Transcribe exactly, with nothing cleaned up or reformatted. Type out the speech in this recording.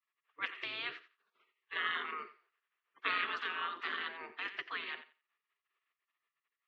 Receive. Um, I was all done, basically.